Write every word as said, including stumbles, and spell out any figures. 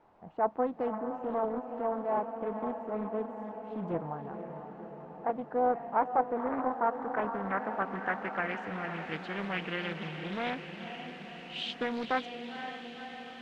Și apoi te-ai dus în Austria, unde a trebuit să înveți și germana. Adică asta pe lângă faptul că ai terminat o facultate care este una dintre cele mai grele din lume și te-ai mutat